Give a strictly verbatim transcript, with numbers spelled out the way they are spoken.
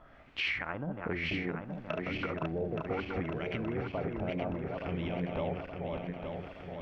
China? Now, China? Now, you reckon we're fighting? I'm a young adult.